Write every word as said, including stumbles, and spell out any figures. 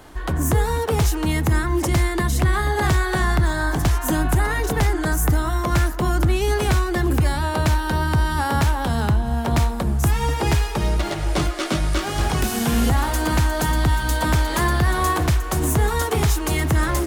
Zabierz mnie tam, gdzie nasz la la la la. Zatańczmy na stołach pod milionem gwiazd. La la la la la la. Zabierz mnie tam.